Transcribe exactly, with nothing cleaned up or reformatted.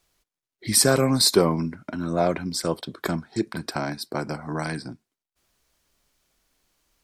He sat on a stone and allowed himself to become hypnotized by the horizon.